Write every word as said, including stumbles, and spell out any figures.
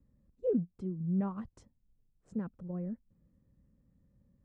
You do not, snapped the lawyer.